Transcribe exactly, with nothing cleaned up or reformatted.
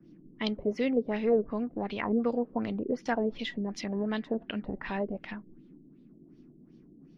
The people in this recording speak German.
Ein persönlicher Höhepunkt war die Einberufung in die österreichische Nationalmannschaft unter Karl Decker.